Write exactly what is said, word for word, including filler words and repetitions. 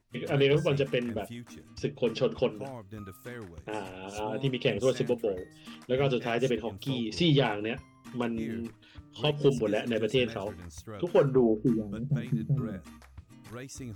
อันนี้ฟุตบอลจะเป็นแบบศึกคนชนคนอ่าที่มีแข่งทั่วซูเปอร์โบว์แล้วก็สุดท้ายจะเป็นฮอกกี้สี่อย่างเนี้ยมันครอบคลุมหมดแล้วในประเทศเขาทุกคนดูสี่อย่าง